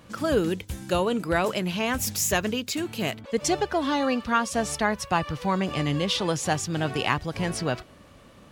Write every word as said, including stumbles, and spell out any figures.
Include Go and Grow Enhanced seventy-two Kit. The typical hiring process starts by performing an initial assessment of the applicants who have